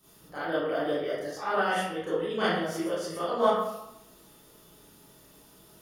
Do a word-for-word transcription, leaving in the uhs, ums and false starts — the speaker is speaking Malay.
Ta'ala berada di atas arasy, mereka beriman dengan sifat-sifat Allah.